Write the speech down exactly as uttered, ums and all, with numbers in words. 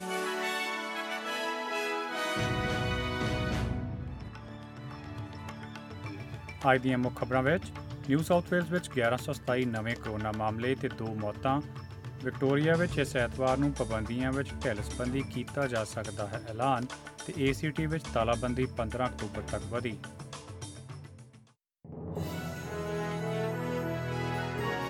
ਅੱਜ ਦੀਆਂ ਮੁੱਖ ਖਬਰਾਂ ਵਿੱਚ ਨਿਊ ਸਾਊਥ ਵੇਲਜ਼ ਵਿੱਚ ਗਿਆਰਾਂ ਸੌ ਸਤਾਈ ਨਵੇਂ ਕਰੋਨਾ ਮਾਮਲੇ ਤੇ ਦੋ ਮੌਤਾਂ। ਵਿਕਟੋਰੀਆ ਵਿੱਚ ਇਸ ਐਤਵਾਰ ਨੂੰ ਪਾਬੰਦੀਆਂ ਵਿੱਚ ਢਿੱਲ ਸੰਬੰਧੀ ਕੀਤਾ ਜਾ ਸਕਦਾ ਹੈ ਐਲਾਨ ਤੇ ਏ ਸੀ ਟੀ ਵਿੱਚ ਤਾਲਾਬੰਦੀ ਪੰਦਰਾਂ ਅਕਤੂਬਰ ਤੱਕ ਵਧੀ।